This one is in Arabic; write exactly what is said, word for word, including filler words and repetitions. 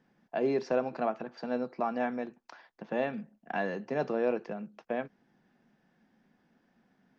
اي رساله ممكن ابعتها لك في ثانيه نطلع نعمل. انت فاهم يعني الدنيا اتغيرت، يعني انت فاهم.